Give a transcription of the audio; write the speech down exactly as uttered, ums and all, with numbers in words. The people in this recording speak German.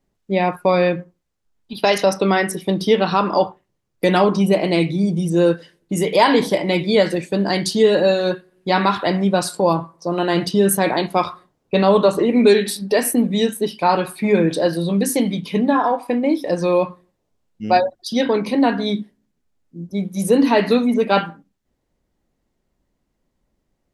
Ja, voll. Ich weiß, was du meinst. Ich finde, Tiere haben auch genau diese Energie, diese, diese ehrliche Energie. Also ich finde, ein Tier, äh, ja, macht einem nie was vor, sondern ein Tier ist halt einfach genau das Ebenbild dessen, wie es sich gerade fühlt. Also so ein bisschen wie Kinder auch, finde ich. Also, weil Hm? Tiere und Kinder, die, die, die sind halt so, wie sie gerade